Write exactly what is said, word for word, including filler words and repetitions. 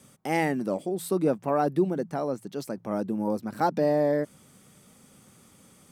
And the whole sugi of Paraduma to tell us that just like Paraduma was mechaper,